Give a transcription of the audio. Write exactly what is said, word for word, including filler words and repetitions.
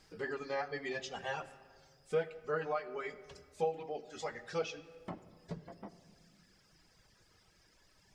bigger than that, maybe an inch and a half thick, very lightweight, foldable, just like a cushion.